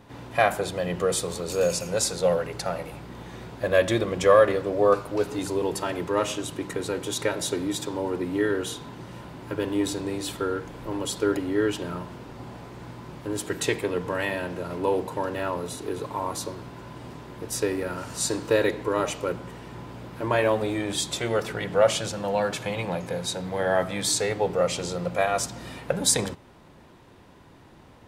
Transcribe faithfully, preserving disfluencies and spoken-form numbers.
half as many bristles as this, and this is already tiny. And I do the majority of the work with these little tiny brushes because I've just gotten so used to them over the years. I've been using these for almost thirty years now. And this particular brand, uh, Lowell Cornell, is, is awesome. It's a uh, synthetic brush, but I might only use two or three brushes in a large painting like this, and where I've used sable brushes in the past, and those things